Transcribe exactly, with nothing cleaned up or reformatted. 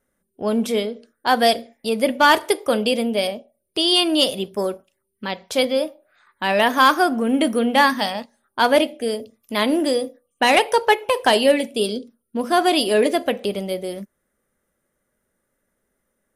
ஒன்று அவர் எதிர்பார்த்து கொண்டிருந்த டிஎன்ஏ ரிப்போர்ட், மற்றது அழகாக குண்டு குண்டாக அவருக்கு நன்கு பழக்கப்பட்ட கையெழுத்தில் முகவரி எழுதப்பட்டிருந்தது.